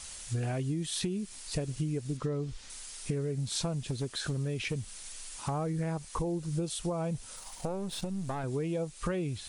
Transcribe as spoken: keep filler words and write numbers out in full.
"There you see," said he of the Grove, hearing Sancho's exclamation, "how you have called this wine wholesome by way of praise.